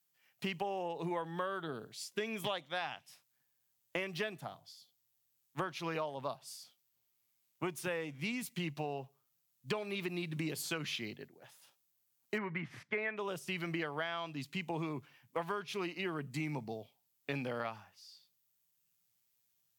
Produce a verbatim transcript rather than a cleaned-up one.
people who are murderers, things like that, and Gentiles, virtually all of us, would say these people don't even need to be associated with. It would be scandalous to even be around these people who are virtually irredeemable in their eyes.